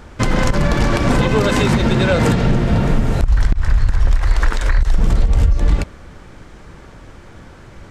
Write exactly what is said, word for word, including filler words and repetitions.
Служу Российской Федерации.